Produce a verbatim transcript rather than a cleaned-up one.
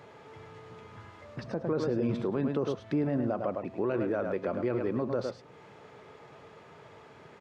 Esta clase de instrumentos tienen la particularidad de cambiar de notas